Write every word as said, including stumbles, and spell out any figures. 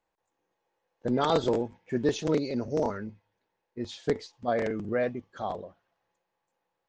The nozzle, traditionally in horn, is fixed by a red collar.